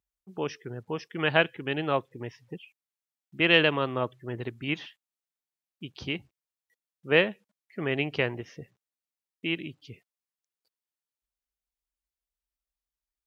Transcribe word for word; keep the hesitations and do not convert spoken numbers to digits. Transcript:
Boş küme. Boş küme her kümenin alt kümesidir. Bir elemanın alt kümeleri bir, iki ve kümenin kendisi. bir, iki.